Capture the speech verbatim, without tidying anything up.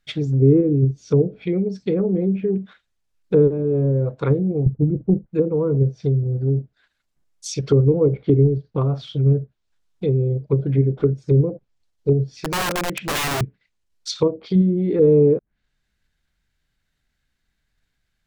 dele, são filmes que realmente é, atraem um público enorme, assim, ele se tornou, adquiriu um espaço, né, é, enquanto diretor de cinema, consideravelmente grande. Só que é,